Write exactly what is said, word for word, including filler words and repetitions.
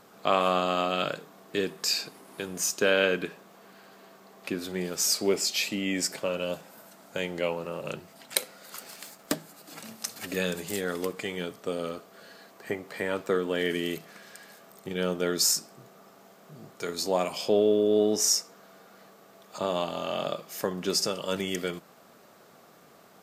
Uh, it instead gives me a Swiss cheese kind of thing going on. Again, here, looking at the Pink Panther lady, you know, there's there's a lot of holes uh, from just an uneven